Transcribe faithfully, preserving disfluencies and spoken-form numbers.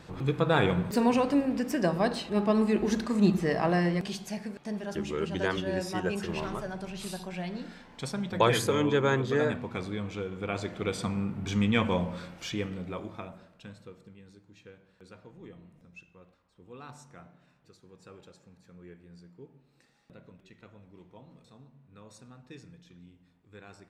Wypadają. Co może o tym decydować? No pan mówi użytkownicy, ale jakieś cechy ten wyraz musi posiadać, że ma większe szanse na to, że się zakorzeni? Czasami tak jest, bo badania pokazują, że wyrazy, które są brzmieniowo przyjemne dla ucha, często w tym języku się zachowują. Na przykład słowo laska. To słowo cały czas funkcjonuje w języku. Taką ciekawą grupą są neosemantyzmy, czyli wyrazy,